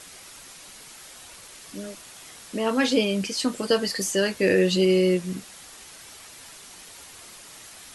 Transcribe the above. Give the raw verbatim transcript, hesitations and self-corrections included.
Ouais. Mais alors moi j'ai une question pour toi parce que c'est vrai que j'ai